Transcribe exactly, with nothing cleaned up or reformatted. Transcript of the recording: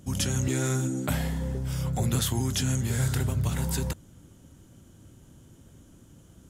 Sfuge-mi, onda sfuge-mi, treba imparare a